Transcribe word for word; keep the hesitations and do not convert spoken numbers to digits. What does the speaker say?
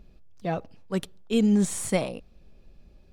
Yep. Like insane.